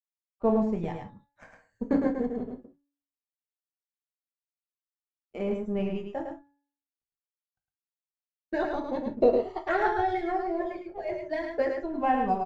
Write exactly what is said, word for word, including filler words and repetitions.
¿Cómo se llama? ¿Es negrita? No. Ah, vale, vale, vale. Es blanco, es un barba.